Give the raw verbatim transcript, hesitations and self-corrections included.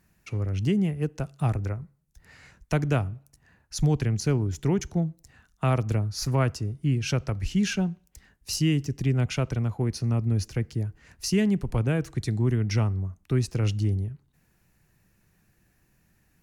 рождения – это Ардра. Тогда смотрим целую строчку. Ардра, Свати и Шатабхиша. Все эти три накшатры находятся на одной строке. Все они попадают в категорию джанма, то есть рождение.